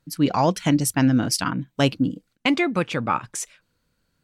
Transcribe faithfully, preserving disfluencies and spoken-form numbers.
we all tend to spend the most on, like meat. Enter ButcherBox.